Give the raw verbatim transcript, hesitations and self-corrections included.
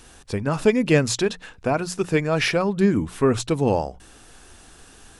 Say nothing against it, that is the thing I shall do first of all.